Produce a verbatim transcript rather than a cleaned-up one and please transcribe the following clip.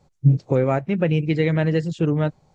कोई बात नहीं, पनीर की जगह मैंने जैसे शुरू में